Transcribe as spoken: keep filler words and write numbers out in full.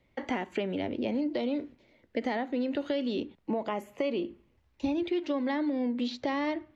تفره میروی، یعنی داریم به طرف میگیم تو خیلی مقصری. یعنی توی جمله‌مون بیشتر